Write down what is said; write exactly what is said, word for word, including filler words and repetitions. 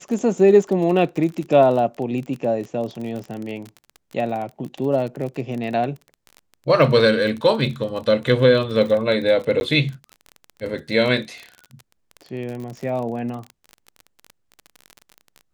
que esa serie es como una crítica a la política de Estados Unidos también y a la cultura, creo que general. Bueno, pues el, el cómic como tal que fue de donde sacaron la idea, pero sí, efectivamente. Sí, demasiado bueno.